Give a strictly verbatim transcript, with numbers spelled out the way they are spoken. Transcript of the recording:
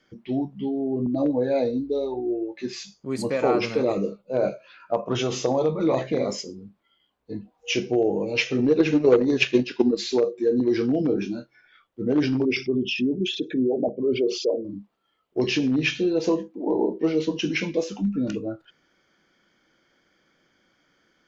tudo não é ainda o que se, o esperado, foi, o esperado. Né? É, a projeção era melhor que essa. Né? E, tipo, as primeiras melhorias que a gente começou a ter a nível de números, né? Primeiros números positivos, se criou uma projeção otimista e essa projeção otimista não está se cumprindo. Né?